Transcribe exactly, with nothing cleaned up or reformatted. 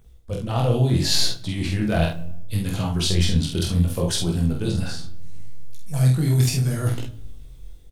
But not always do you hear that in the conversations between the folks within the business. I agree with you there.